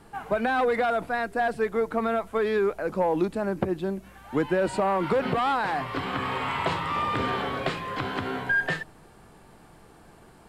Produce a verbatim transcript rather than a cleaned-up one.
But now we got a fantastic group coming up for you called Lieutenant Pigeon with their song Goodbye.